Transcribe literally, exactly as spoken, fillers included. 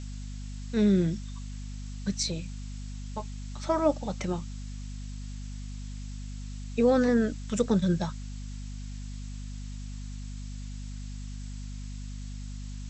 음, 그치. 막 서러울 것 같아, 막. 이거는 무조건 전자.